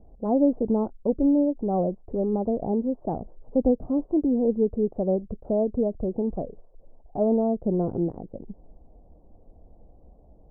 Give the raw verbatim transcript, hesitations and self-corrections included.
why they should not openly acknowledge to her mother and herself what their constant behavior to each other declared to have taken place, Eleanor could not imagine.